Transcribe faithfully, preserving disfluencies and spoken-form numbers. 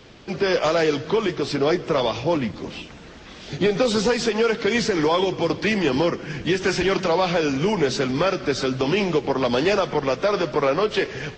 Ahora hay alcohólicos, sino hay trabajólicos. Y entonces hay señores que dicen, lo hago por ti, mi amor. Y este señor trabaja el lunes, el martes, el domingo, por la mañana, por la tarde, por la noche.